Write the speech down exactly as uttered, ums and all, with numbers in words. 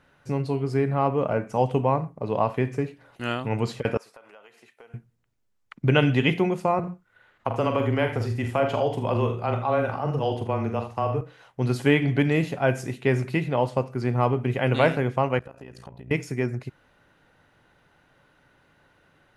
und so gesehen habe als Autobahn, also A vierzig. Und Ja. dann wusste ich halt, dass ich dann wieder richtig bin. Bin dann in die Richtung gefahren, habe dann aber gemerkt, dass ich die falsche Autobahn, also an, an eine andere Autobahn gedacht habe. Und deswegen bin ich, als ich Gelsenkirchen-Ausfahrt gesehen habe, bin ich eine Mhm. weitergefahren, weil ich dachte, jetzt kommt die nächste Gelsenkirchen.